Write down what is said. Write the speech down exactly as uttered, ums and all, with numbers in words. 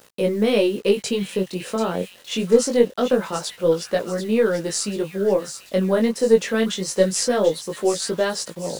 In May eighteen fifty-five, she visited other hospitals that were nearer the seat of war, and went into the trenches themselves before Sebastopol.